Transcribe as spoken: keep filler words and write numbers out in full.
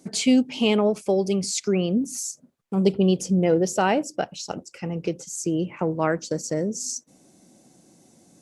Two panel folding screens. I don't think we need to know the size, but I just thought it's kind of good to see how large this is.